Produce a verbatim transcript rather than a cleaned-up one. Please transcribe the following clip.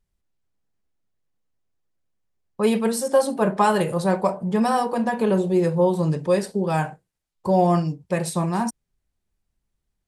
Oye, pero eso está súper padre. O sea, cua- yo me he dado cuenta que los videojuegos donde puedes jugar con personas